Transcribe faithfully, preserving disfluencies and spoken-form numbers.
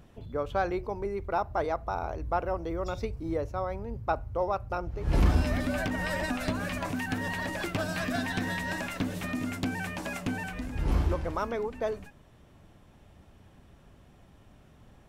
Yo salí con mi disfraz para allá, para el barrio donde yo nací, y esa vaina impactó bastante. Lo que más me gusta es el